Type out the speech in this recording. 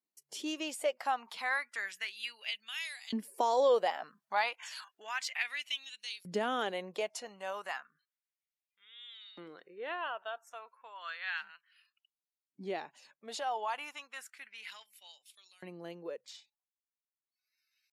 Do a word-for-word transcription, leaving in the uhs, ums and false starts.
T V sitcom characters that you admire and follow them, right? Watch everything that they've done and get to know them. Mm, yeah, that's so cool. Yeah. Yeah. Michelle, why do you think this could be helpful for learning language?